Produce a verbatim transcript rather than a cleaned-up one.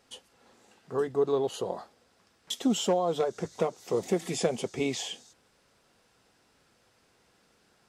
Very good little saw. These two saws I picked up for fifty cents a piece.